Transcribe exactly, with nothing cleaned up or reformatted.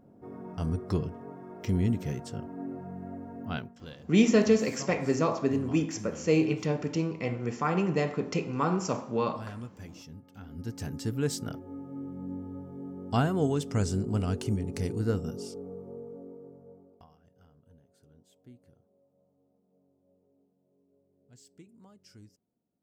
I'm a good communicator. I am clear. Researchers expect results within weeks, but say interpreting and refining them could take months of work. I am a patient and attentive listener. I am always present when I communicate with others. I am an excellent speaker. I speak my truth